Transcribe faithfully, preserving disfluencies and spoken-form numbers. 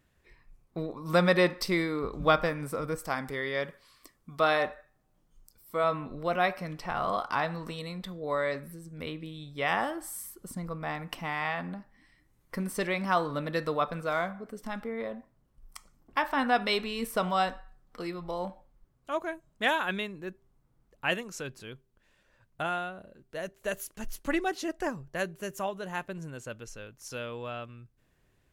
limited to weapons of this time period. But from what I can tell, I'm leaning towards maybe yes, a single man can, considering how limited the weapons are with this time period. I find that maybe somewhat believable. Okay. Yeah, I mean, it, I think so too. Uh, that that's that's pretty much it though. That that's all that happens in this episode. So, um,